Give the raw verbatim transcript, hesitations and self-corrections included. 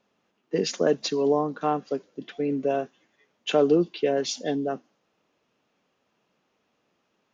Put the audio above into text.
This led to a long conflict between the Chalukyas and the